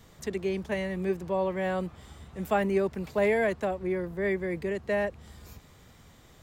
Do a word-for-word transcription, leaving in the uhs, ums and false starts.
to the game plan and move the ball around and find the open player. I thought we were very, very good at that.